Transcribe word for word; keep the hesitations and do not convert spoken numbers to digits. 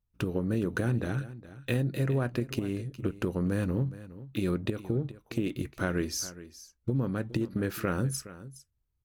tuko me Uganda en irwatte ki lutuko meno i odiko ki i Paris, boma madit me France